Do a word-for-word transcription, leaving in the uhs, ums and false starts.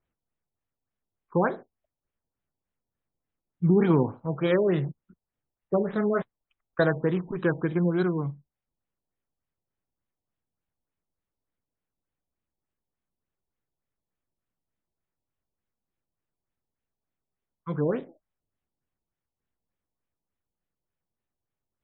¿Cuál? Virgo, ok. ¿Cuáles son las características que tiene Virgo? Ok.